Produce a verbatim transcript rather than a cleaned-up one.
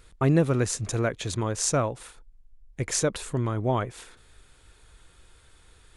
I never listen to lectures myself, except from my wife.